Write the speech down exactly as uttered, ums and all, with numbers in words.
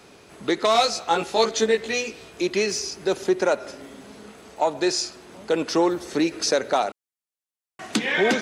Because unfortunately it is the fitrat of this control freak sarkar.